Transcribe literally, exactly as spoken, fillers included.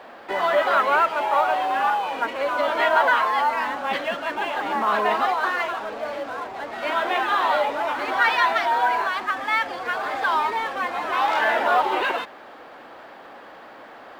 ถามว่ามันโต๊ะกันหลังเยอะไหมล่ะไปเยอะไหมเมาเลยมีใครอยากถ่ายรูปไหมครั้งแรกหรือครั้งที่สอง